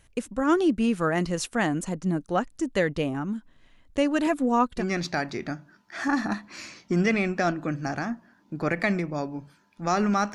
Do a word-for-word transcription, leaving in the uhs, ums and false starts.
If Brownie Beaver and his friends had neglected their dam, they would have walked... engine start చేయటం. Engine ఏంటో అనుకుంటున్నారా? గొరకండి బాబు. వాళ్ళు మాత్రం